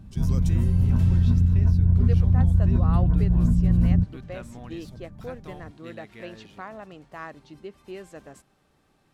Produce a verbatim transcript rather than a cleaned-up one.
O deputado estadual Pedro Cian Neto, do P S B, que é coordenador da Frente Parlamentar de Defesa das